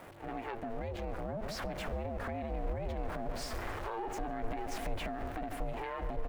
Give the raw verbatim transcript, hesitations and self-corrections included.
And then we have the region groups, which we didn't create any region groups. Um, it's another advanced feature, but if we had